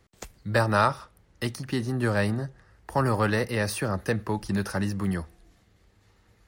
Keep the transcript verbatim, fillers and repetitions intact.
Bernard, équipier d'Indurain, prend le relais et assure un tempo qui neutralise Bugno.